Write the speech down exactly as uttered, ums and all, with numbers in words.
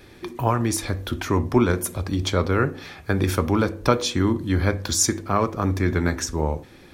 Armies had to throw bullets at each other, and if a bullet touched you, you had to sit out until the next war.